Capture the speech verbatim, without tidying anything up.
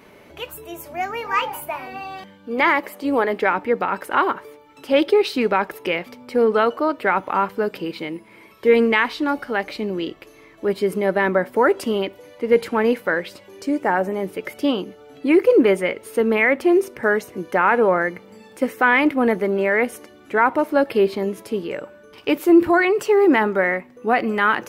Gitsty really likes them. Next, you want to drop your box off. Take your shoebox gift to a local drop-off location during National Collection Week, which is November fourteenth to the twenty-first, two thousand sixteen. You can visit Samaritans Purse dot org to find one of the nearest drop-off locations to you. It's important to remember what not